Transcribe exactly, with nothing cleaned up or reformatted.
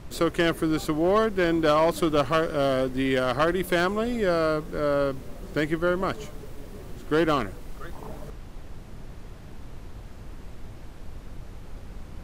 SOCAN for this award, and uh, also the uh, the uh, Hardy family. Uh, uh, thank you very much. It's a great honor.